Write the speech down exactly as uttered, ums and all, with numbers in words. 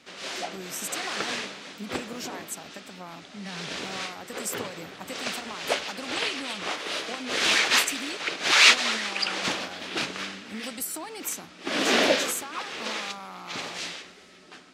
как бы, система, она не перегружается от этого, да. э, от этой истории, от этой информации. А другой ребенок, он истерит, он, э, у него бессонница, четыре часа, э,